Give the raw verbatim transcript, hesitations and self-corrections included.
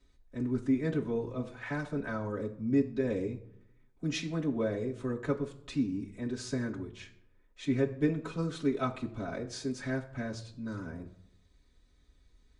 and with the interval of half an hour at midday, when she went away for a cup of tea and a sandwich. She had been closely occupied since half past nine.